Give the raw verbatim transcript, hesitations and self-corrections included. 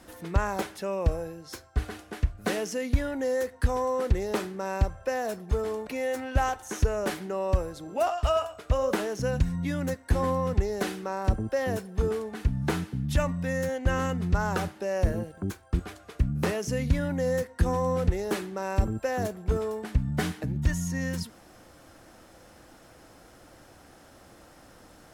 my toys. There's a unicorn in my bedroom making lots of noise. Whoa, oh, oh, there's a unicorn in my bedroom jumping on my bed. There's a unicorn in my bedroom, and this is